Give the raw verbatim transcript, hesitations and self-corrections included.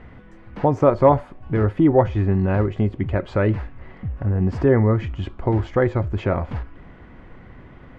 Once that's off, there are a few washers in there which need to be kept safe, and then the steering wheel should just pull straight off the shaft.